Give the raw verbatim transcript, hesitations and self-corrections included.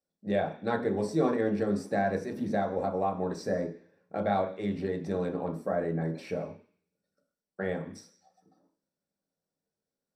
Yeah, not good. We'll see on Aaron Jones' status. If he's out, we'll have a lot more to say about A J Dillon on Friday night's show. Rams.